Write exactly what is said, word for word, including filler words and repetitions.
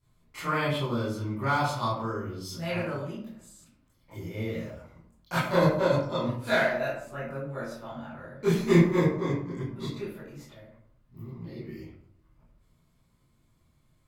tarantulas and grasshoppers. Made of the lepus. Yeah. um, Sorry, that's like the worst film ever. We should do it for Easter. Maybe.